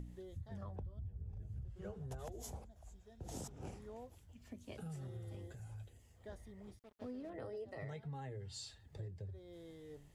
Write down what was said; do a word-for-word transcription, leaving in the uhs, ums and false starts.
They kind of don't. You don't know? You forget oh, something. God. Well, you don't know either. Mike Myers played the